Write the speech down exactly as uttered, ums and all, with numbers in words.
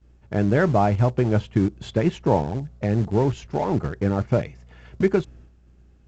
and thereby helping us to stay strong and grow stronger in our faith. Because